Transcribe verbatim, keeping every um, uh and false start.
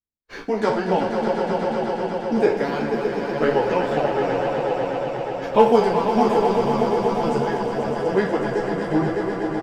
คุณกลับไปบอกผู้จัดการไปบอกเจ้าของเขาควรจะมาพูดกับผมไม่ควรจะพูด